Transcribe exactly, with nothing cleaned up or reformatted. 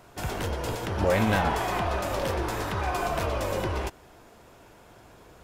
Buena.